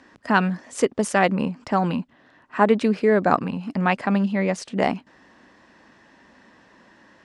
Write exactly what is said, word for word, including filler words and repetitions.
Come, sit beside me, tell me, how did you hear about me and my coming here yesterday?